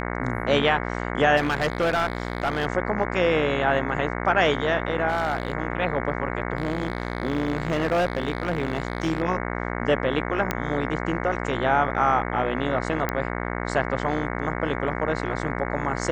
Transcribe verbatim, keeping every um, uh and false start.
ella, y además esto era, también fue como que, además es, para ella era, es un riesgo, pues porque esto es un, un género de películas y un estilo de películas muy distinto al que ella ha, ha venido haciendo, pues, o sea, estos son unas películas, por decirlo así, un poco más